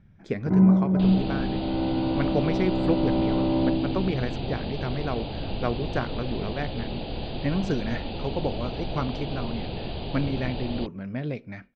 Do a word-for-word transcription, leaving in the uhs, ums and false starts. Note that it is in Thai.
เขียนเขาถึงมาเคาะประตูที่บ้านเนี่ยมันคงไม่ใช่ฟลุกอย่างเดียวมันมันต้องมีอะไรสักอย่างที่ทำให้เราเรารู้จักเราอยู่ละแวกนั้นในหนังสือนะเขาก็บอกว่าไอ้ความคิดเราเนี่ยมันมีแรงดึงดูดเหมือนแม่เหล็กนะ